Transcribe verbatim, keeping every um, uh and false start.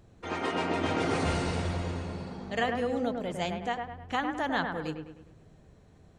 Radio uno presenta Canta Napoli.